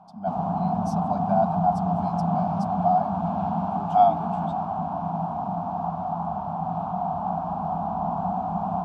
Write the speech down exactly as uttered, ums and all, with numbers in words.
memory and stuff like that, and that's what fades away as we die. Which would um, be interesting.